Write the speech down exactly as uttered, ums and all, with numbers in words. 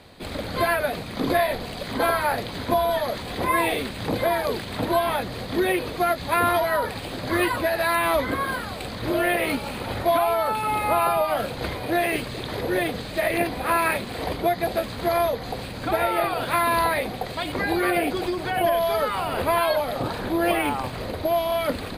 seven, six, nine, four, three, two, one. Reach for power. Reach it out. Reach for power. Reach, reach. Stay in time. Look at the stroke. Stay in time. Reach for power. Reach for